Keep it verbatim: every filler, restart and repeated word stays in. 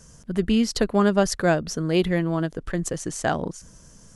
But the bees took one of us grubs and laid her in one of the princess's cells.